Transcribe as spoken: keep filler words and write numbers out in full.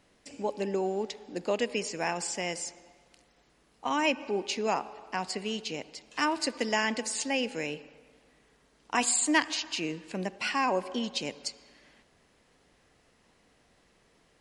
what the Lord, the God of Israel, says. I brought you up out of Egypt, out of the land of slavery. I snatched you from the power of Egypt